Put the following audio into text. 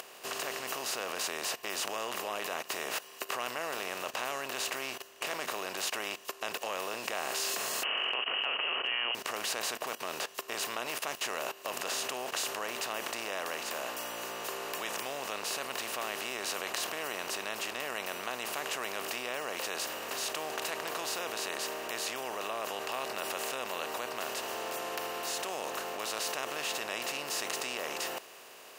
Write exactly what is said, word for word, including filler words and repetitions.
Technical Services is worldwide active, primarily in the power industry, chemical industry, and oil and gas. Process Equipment is manufacturer of the Stork spray type deaerator. With more than seventy-five years of experience in engineering and manufacturing of deaerators, Stork Technical Services is your reliable partner for thermal equipment. Stork was established in eighteen sixty-eight.